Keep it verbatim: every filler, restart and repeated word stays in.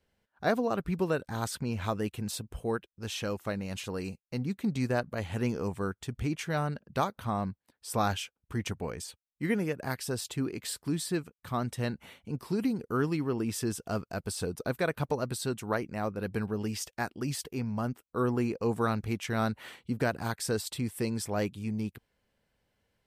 I have a lot of people that ask me how they can support the show financially, and you can do that by heading over to patreon.com slash preacherboys. You're going to get access to exclusive content, including early releases of episodes. I've got a couple episodes right now that have been released at least a month early over on Patreon. You've got access to things like unique